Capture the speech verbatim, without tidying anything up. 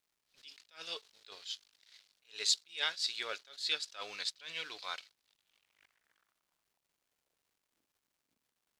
Dictado dos. El espía siguió al taxi hasta un extraño lugar.